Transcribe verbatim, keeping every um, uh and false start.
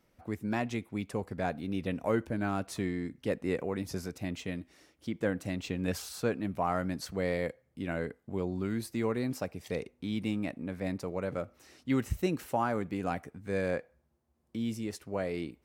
With magic, we talk about you need an opener to get the audience's attention, keep their attention. There's certain environments where, you know, we'll lose the audience. Like if they're eating at an event or whatever, you would think fire would be like the easiest way